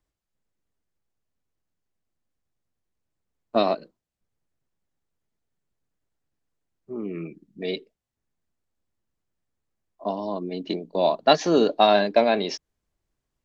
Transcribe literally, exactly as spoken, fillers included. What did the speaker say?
呃，嗯，没，哦，没听过。但是呃，刚刚你